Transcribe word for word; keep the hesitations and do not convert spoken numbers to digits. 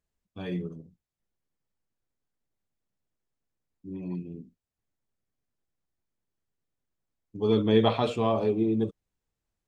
ايوه. مم. بدل ما يبقى حشو.